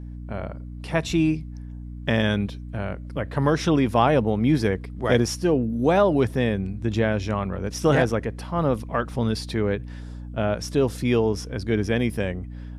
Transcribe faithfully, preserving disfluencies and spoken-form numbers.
uh, catchy and uh, like commercially viable music right. that is still well within the jazz genre, that still yeah. has like a ton of artfulness to it, uh, still feels as good as anything.